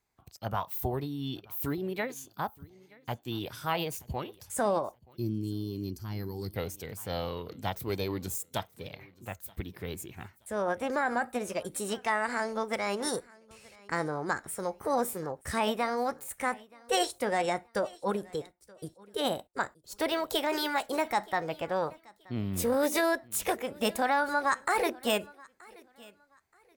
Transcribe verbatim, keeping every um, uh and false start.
about forty-three meters up at the highest point. So in the in the entire roller coaster. So that's where they were just stuck there. That's pretty crazy, huh? そうでまあ待ってる時間いちじかんはん後ぐらいにあのまあそのコースの階段を使って人がやっと降りていってまあ一人も怪我人はいなかったんだけど、うん、頂上近くでトラウマがあるけ